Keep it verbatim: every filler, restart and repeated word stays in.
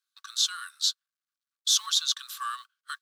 concerns. Sources confirm her